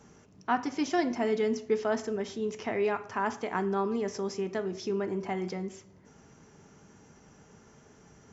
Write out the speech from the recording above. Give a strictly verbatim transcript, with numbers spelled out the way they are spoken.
Artificial intelligence refers to machines carrying out tasks that are normally associated with human intelligence.